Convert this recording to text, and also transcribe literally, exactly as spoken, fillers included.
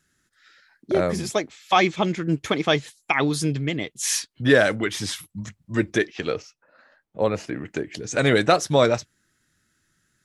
Yeah, because um, it's like five hundred twenty-five thousand minutes. Yeah, which is ridiculous. Honestly, ridiculous. Anyway, that's my that's